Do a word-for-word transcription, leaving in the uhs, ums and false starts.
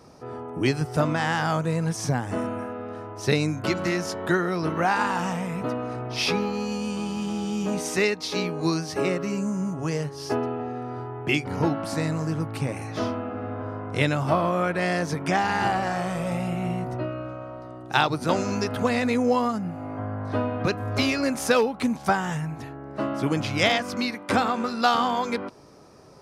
with a thumb out and a sign saying, give this girl a ride. She said she was heading west, big hopes and a little cash, and a heart as a guide. I was only twenty-one, but feeling so confined. So when she asked me to come along, it